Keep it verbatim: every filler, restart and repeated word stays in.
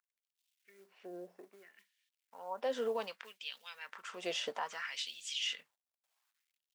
就是服务回不来。哦，但是如果你不点外卖不出去吃，大家还是一起吃。